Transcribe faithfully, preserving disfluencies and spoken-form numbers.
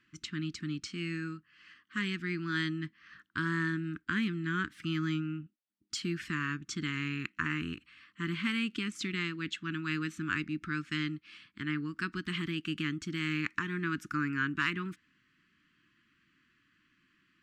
twenty twenty-two. Hi, everyone. Um, I am not feeling too fab today. I had a headache yesterday, which went away with some ibuprofen, and I woke up with a headache again today. I don't know what's going on, but I don't